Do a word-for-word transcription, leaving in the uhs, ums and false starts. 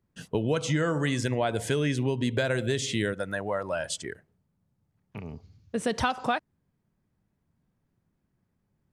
But what's your reason why the Phillies will be better this year than they were last year? Hmm. It's a tough question.